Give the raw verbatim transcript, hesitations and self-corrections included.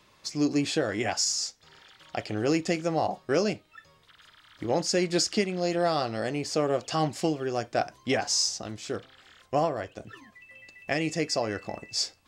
Absolutely sure, yes. I can really take them all. Really? You won't say just kidding later on, or any sort of tomfoolery like that. Yes, I'm sure. Well, alright then. And he takes all your coins.